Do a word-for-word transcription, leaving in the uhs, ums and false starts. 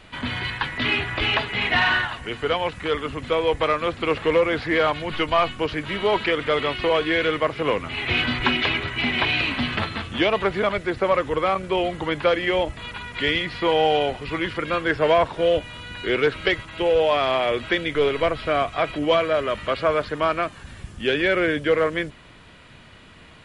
Esperamos que el resultado para nuestros colores sea mucho más positivo que el que alcanzó ayer el Barcelona. Yo no precisamente estaba recordando un comentario que hizo José Luis Fernández abajo eh, respecto al técnico del Barça, a Kubala, la pasada semana, y ayer eh, yo realmente